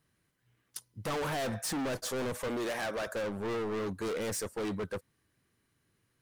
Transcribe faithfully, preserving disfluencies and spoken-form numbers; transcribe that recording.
don't have too much on it for me to have like a real, real good answer for you. But the